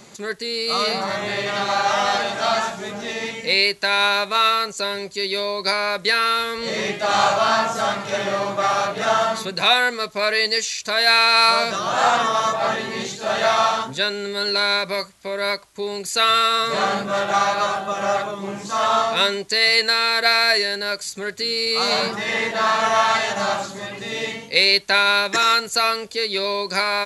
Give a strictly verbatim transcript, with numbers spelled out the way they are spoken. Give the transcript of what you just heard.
स्मृति एतावान् सांख्ययोगाभ्याम् एतावान् सांख्ययोगाभ्याम् स्वधर्म परिनिष्ठया स्वधर्म परिनिष्ठया जन्मलाभः परः पुंसाम् जन्मलाभः परः पुंसाम् अन्ते नारायणः स्मृति अन्ते नारायणः स्मृति एतावान् सांख्ययोगा